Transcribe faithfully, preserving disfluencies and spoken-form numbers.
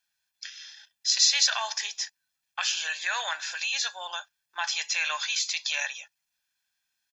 Se sizze altyd: as je je leauwen ferlieze wolle, moatte je teology studearje.